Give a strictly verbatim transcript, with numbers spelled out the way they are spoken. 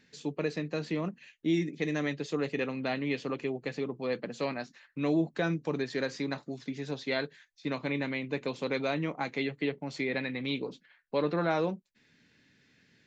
su presentación y genuinamente eso le genera un daño y eso es lo que busca ese grupo de personas. No buscan, por decir así, una justicia social, sino genuinamente causarle daño a aquellos que ellos consideran enemigos. Por otro lado,